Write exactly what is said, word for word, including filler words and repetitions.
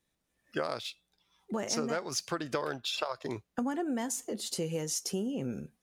Gosh. What, so that, that was pretty darn shocking. And what a message to his team.